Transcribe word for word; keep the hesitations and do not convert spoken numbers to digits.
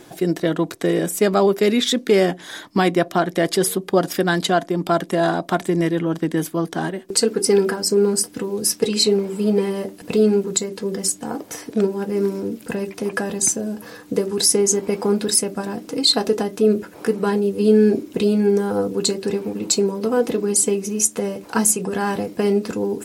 fi întrerupte, se va oferi și pe mai departe acest suport financiar din partea partenerilor de dezvoltare. Cel puțin în cazul nostru, sprijinul vine prin bugetul de stat. Nu avem proiecte care să deburseze pe conturi separate și atâta timp cât banii vin prin bugetul Republicii Moldova, trebuie să existe asigurare pentru